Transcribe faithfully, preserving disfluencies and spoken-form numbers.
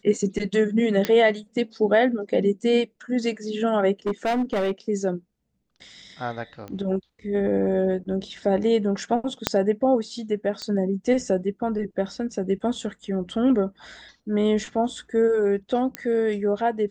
et c'était devenu une réalité pour elle, donc elle était plus exigeante avec les femmes qu'avec les hommes. Ah, d'accord. Donc, euh, donc il fallait. Donc je pense que ça dépend aussi des personnalités, ça dépend des personnes, ça dépend sur qui on tombe. Mais je pense que euh, tant qu'il y aura des